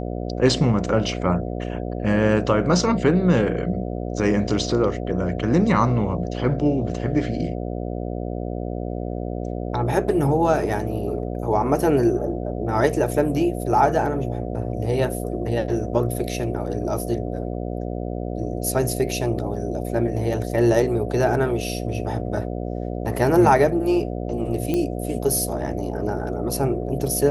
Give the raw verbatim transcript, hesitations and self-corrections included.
اسمه ما اتقالش فعلا. آه طيب مثلا فيلم آه، زي انترستيلر كده، كلمني عنه، بتحبه، بتحبي فيه ايه؟ انا بحب ان هو يعني هو عامه ال- ال- نوعيه الافلام دي في العاده انا مش بحبها، اللي هي اللي هي البالد فيكشن او ال- قصدي الساينس فيكشن او الافلام اللي هي الخيال العلمي وكده، انا مش مش بحبها. لكن انا اللي مم. عجبني ان في في قصه. يعني انا انا مثلا انترستيلر